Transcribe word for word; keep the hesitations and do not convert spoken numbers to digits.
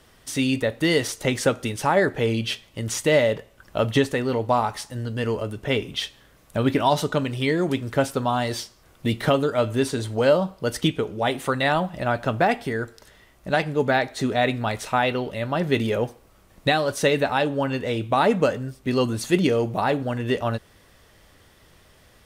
See that this takes up the entire page instead of just a little box in the middle of the page. Now we can also come in here, we can customize the color of this as well. Let's keep it white for now, and I come back here and I can go back to adding my title and my video. Now let's say that I wanted a buy button below this video, but I wanted it on a